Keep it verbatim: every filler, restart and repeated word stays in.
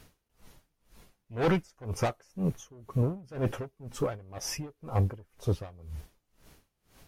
Moritz von Sachsen zog nun seine Truppen zu einem massierten Angriff zusammen.